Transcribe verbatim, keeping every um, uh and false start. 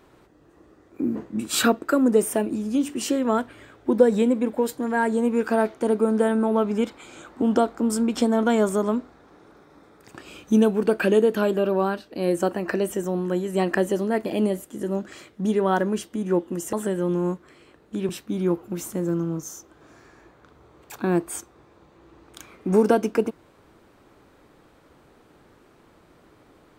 şapka mı desem, ilginç bir şey var. Bu da yeni bir kostüme veya yeni bir karaktere gönderme olabilir. Bunu da aklımızın bir kenarına yazalım. Yine burada kale detayları var. E, zaten kale sezonundayız. Yani kale sezonu derken en eski sezon bir varmış bir yokmuş sezonu. Bir, bir yokmuş sezonumuz. Evet. Burada dikkat